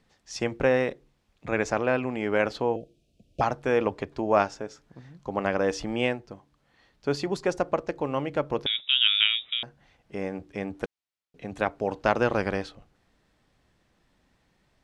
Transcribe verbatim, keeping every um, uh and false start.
siempre regresarle al universo parte de lo que tú haces, uh-huh. como en agradecimiento. Entonces sí busqué esta parte económica, pero en, entre, entre aportar de regreso.